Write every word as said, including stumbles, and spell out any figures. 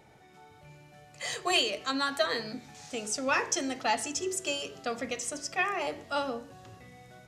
Wait, I'm not done. Thanks for watching The Classy Cheapskate. Don't forget to subscribe. Oh.